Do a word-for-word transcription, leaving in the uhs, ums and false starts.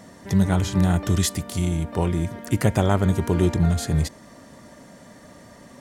ότι μεγάλωσε μια τουριστική πόλη ή καταλάβαινε και πολύ ότι ήμουν ασθενής.